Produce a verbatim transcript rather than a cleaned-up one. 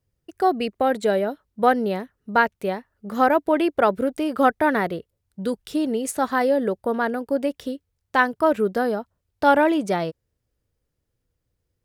ଏକ ବିପର୍ଯ୍ୟୟ, ବନ୍ୟା, ବାତ୍ୟା, ଘରପୋଡ଼ି ପ୍ରଭୃତି ଘଟଣାରେ ଦୁଃଖୀ ନିଃସହାୟ ଲୋକମାନଙ୍କୁ ଦେଖି ତାଙ୍କ ହୃଦୟ ତରଳିଯାଏ ।